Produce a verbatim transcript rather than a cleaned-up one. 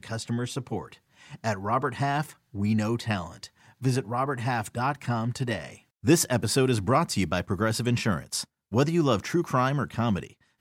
customer support. At Robert Half, we know talent. Visit robert half dot com today. This episode is brought to you by Progressive Insurance. Whether you love true crime or comedy,